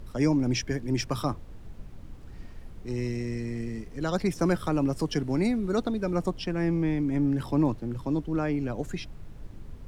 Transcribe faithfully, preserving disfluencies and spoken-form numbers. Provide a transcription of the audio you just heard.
היום למשפחה, אלא רק להסתמך על המלצות של בונים, ולא תמיד המלצות שלהם הן נכונות, הן נכונות אולי לאופי